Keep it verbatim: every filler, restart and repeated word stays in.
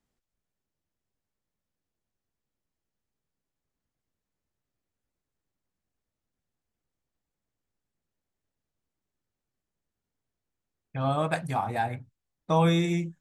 Trời ơi bạn giỏi vậy. Tôi